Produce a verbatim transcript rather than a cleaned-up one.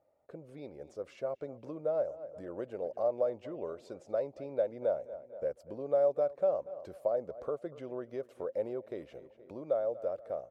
Convenience of shopping Blue Nile, the original online jeweler since nineteen ninety-nine. That's Blue Nile dot com to find the perfect jewelry gift for any occasion. Blue Nile dot com.